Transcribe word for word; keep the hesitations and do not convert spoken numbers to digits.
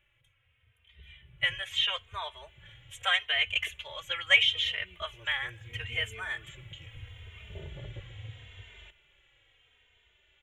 In this short novel, Steinbeck explores the relationship of man to his land.